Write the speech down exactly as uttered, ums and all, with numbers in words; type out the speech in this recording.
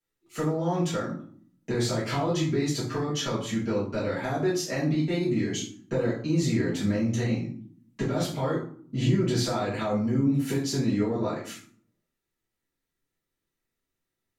For the long term, their psychology based approach helps you build better habits and behaviors that are easier to maintain. The best part? You decide how Noom fits into your life.